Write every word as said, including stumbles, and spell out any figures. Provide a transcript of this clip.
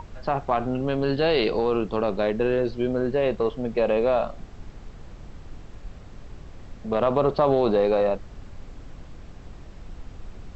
अच्छा पार्टनर में मिल जाए और थोड़ा गाइडेंस भी मिल जाए तो उसमें क्या रहेगा, बराबर सा वो हो जाएगा यार।